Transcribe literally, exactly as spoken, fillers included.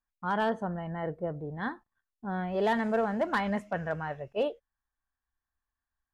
ஆறாவது சம்ல என்ன இருக்கு அப்படின்னா எல்லா நம்பரும் வந்து மைனஸ் பண்ற மாதிரி இருக்கு.